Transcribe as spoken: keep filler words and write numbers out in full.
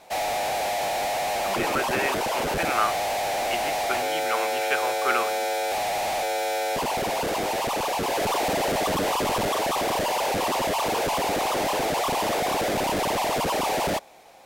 Tous les modèles sont faits main et disponibles en différents coloris.